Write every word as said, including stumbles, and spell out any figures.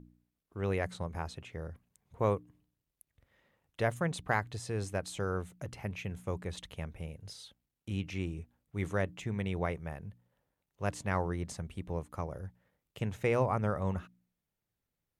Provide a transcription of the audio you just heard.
really excellent passage here. Quote, deference practices that serve attention-focused campaigns, for example, we've read too many white men, let's now read some people of color, can fail on their own